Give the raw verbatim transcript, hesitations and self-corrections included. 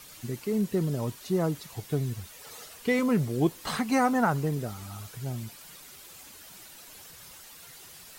근데 게임 때문에 어찌할지 걱정입니다. 게임을 못하게 하면 안 됩니다. 그냥